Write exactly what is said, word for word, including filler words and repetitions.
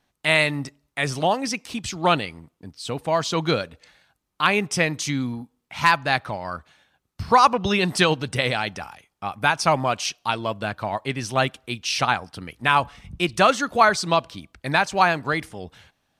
And as long as it keeps running, and so far so good, I intend to have that car probably until the day I die. Uh, that's how much I love that car. It is like a child to me. Now, it does require some upkeep, and that's why I'm grateful